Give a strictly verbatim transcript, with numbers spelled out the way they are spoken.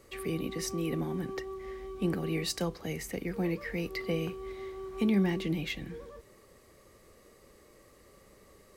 For you, and you just need a moment. You can go to your still place that you're going to create today in your imagination.